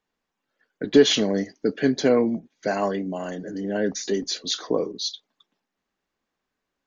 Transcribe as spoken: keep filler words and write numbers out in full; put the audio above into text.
Additionally, the Pinto Valley Mine in the United States was closed.